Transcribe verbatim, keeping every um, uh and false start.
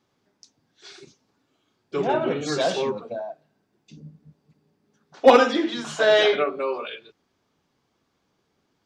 You have an obsession with that. What did you just say? I don't know what I did.